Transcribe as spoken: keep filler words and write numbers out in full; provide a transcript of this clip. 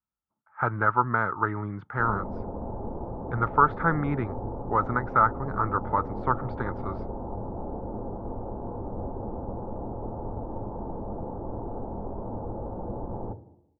had never met Raylene's parents, and the first time meeting wasn't exactly under pleasant circumstances.